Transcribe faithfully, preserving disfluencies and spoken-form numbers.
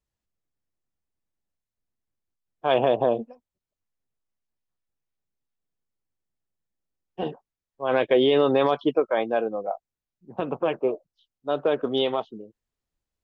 はいはいはい。まあなんか家の寝巻きとかになるのが、なんとなく、なんとなく見えますね。